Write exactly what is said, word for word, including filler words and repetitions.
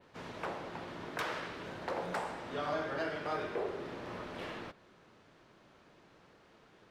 Y'all ever have anybody